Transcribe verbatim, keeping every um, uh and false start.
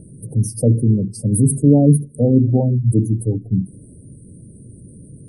constructing a transistorized forward-borne digital computer.